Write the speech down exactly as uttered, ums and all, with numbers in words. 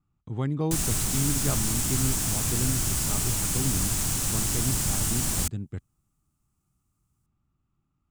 وۄنۍ گوٚو تفصیل یا ممکنہٕ معطلن حسابہٕ ہٮ۪کو نہٕ بۅنہٕ کنہِ سارنٕے عہدن پٮ۪ٹھ